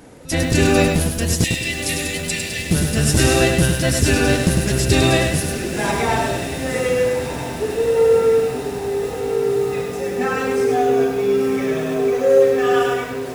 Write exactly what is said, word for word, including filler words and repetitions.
Do it, let's do it, let's do it, let's do it, let's do it. I got it.